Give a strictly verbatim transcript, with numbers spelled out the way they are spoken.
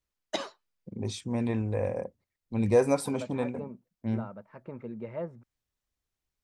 مش من ال من الجهاز نفسه، انا مش من ال بتحكم لا مم. بتحكم في الجهاز